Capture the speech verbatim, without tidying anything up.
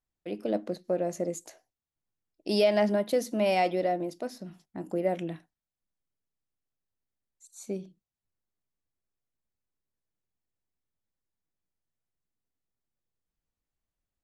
película, pues puedo hacer esto. Y ya en las noches me ayuda a mi esposo a cuidarla. Sí.